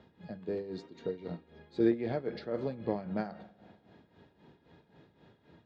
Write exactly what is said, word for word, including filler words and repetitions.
and there's the treasure. So there you have it, travelling by map.